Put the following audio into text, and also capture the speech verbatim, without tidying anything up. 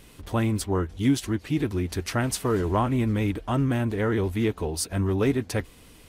Planes were used repeatedly to transfer Iranian-made unmanned aerial vehicles and related technology